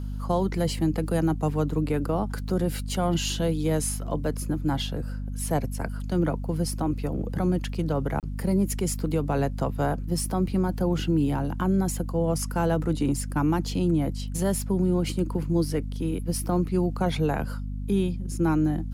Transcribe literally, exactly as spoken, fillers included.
hołd dla świętego Jana Pawła drugiego, który wciąż jest obecny w naszych sercach. W tym roku wystąpią Promyczki Dobra, Krenickie Studio Baletowe, wystąpi Mateusz Mijal, Anna Sokołowska, Ala Brudzińska, Maciej Nieć, Zespół Miłośników Muzyki, wystąpi Łukasz Lech i znany